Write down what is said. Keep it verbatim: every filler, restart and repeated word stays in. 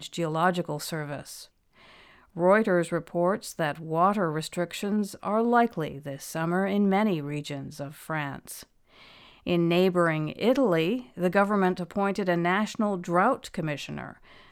Geological Service. Reuters reports that water restrictions are likely this summer in many regions of France. In neighboring Italy, the government appointed a national drought commissioner